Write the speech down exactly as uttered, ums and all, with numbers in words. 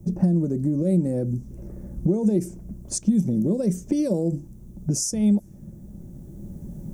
pen with a goulet nib, will they, excuse me, will they feel the same